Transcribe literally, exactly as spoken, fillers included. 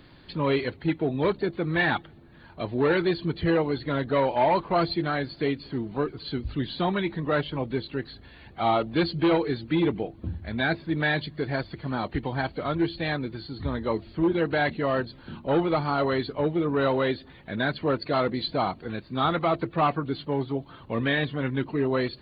If people looked at the map of where this material is going to go all across the United States through, through so many congressional districts, uh, this bill is beatable. And that's the magic that has to come out. People have to understand that this is going to go through their backyards, over the highways, over the railways, and that's where it's got to be stopped. And it's not about the proper disposal or management of nuclear waste.